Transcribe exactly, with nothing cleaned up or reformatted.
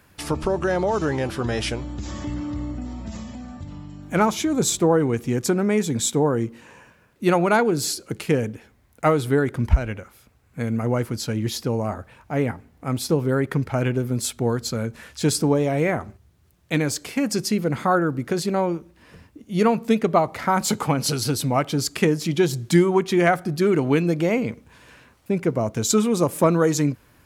For program ordering information. And I'll share this story with you. It's an amazing story. You know, when I was a kid, I was very competitive. And my wife would say, you still are. I am. I'm still very competitive in sports. Uh, it's just the way I am. And as kids, it's even harder because, you know, you don't think about consequences as much as kids. You just do what you have to do to win the game. Think about this. This was a fundraising